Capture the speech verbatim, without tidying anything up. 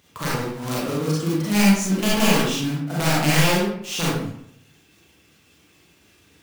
Coldwater was to obtain some information about Mary Sherman.